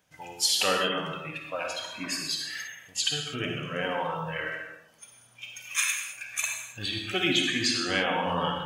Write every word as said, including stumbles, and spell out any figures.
We'll start it onto these plastic pieces and start putting the rail on there. As you put each piece of rail on,